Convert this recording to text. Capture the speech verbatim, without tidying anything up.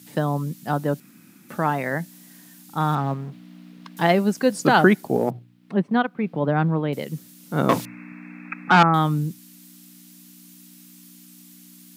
film uh, the prior. Um, I, it was good stuff. The prequel. It's not a prequel. They're unrelated. Oh. Um.